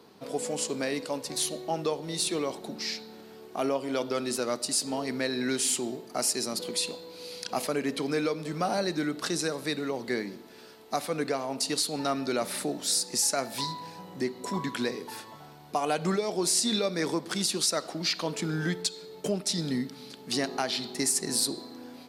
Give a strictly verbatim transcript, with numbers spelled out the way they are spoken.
Profond sommeil, quand ils sont endormis sur leur couche, alors il leur donne des avertissements et mêle le sceau à ses instructions, afin de détourner l'homme du mal et de le préserver de l'orgueil, afin de garantir son âme de la fausse et sa vie des coups du glaive. Par la douleur aussi, l'homme est repris sur sa couche quand une lutte continue vient agiter ses os.